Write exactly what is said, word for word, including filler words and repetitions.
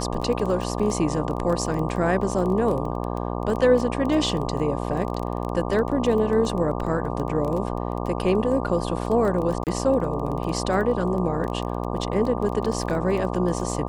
This particular species of the porcine tribe is unknown, but there is a tradition to the effect that their progenitors were a part of the drove that came to the coast of Florida with De Soto when he started on the march which ended with the discovery of the Mississippi